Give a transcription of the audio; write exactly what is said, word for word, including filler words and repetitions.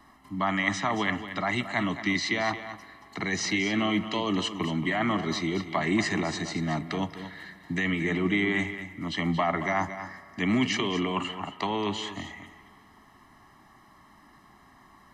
Vanessa, bueno, trágica noticia reciben hoy todos los colombianos, recibe el país. El asesinato de Miguel Uribe nos embarga de mucho dolor a todos.